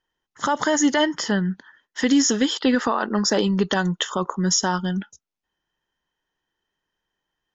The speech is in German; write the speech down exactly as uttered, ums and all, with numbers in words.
Frau Präsidentin! Für diese wichtige Verordnung sei Ihnen gedankt, Frau Kommissarin.